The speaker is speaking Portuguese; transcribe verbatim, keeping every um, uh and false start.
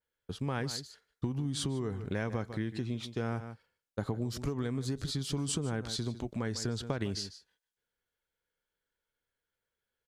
Mas tudo isso leva a crer que a gente está tá com alguns problemas e é preciso solucionar, é preciso um pouco mais de transparência.